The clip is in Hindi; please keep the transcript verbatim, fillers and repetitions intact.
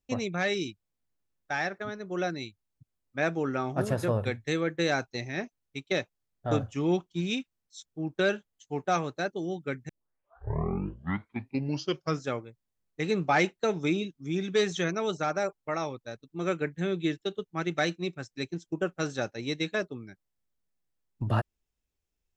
नहीं नहीं भाई, टायर का मैंने बोला नहीं। मैं बोल रहा हूँ अच्छा जब सॉरी। गड्ढे वड्ढे आते हैं, ठीक है, तो हाँ। जो कि स्कूटर छोटा होता है तो वो गड्ढे में तो तुम उससे फंस जाओगे। लेकिन बाइक का व्हील व्हील बेस जो है ना वो ज्यादा बड़ा होता है, तो तुम अगर गड्ढे में गिरते हो तो तुम्हारी बाइक नहीं फंसती, लेकिन स्कूटर फंस जाता है। ये देखा है तुमने?